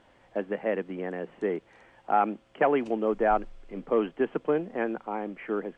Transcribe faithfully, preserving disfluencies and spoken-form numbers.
as the head of the N S C. Um, Kelly will no doubt impose discipline, and I'm sure has